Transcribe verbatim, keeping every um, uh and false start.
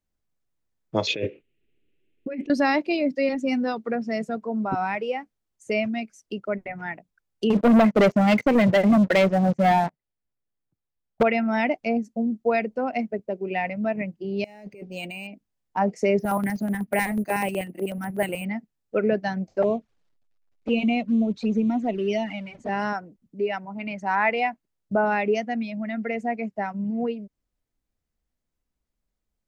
No sé. Pues tú sabes que yo estoy haciendo proceso con Bavaria, Cemex y Coremar. Y pues las tres son excelentes empresas. O sea, Coremar es un puerto espectacular en Barranquilla que tiene acceso a una zona franca y al río Magdalena. Por lo tanto, tiene muchísima salida en esa, digamos, en esa área. Bavaria también es una empresa que está muy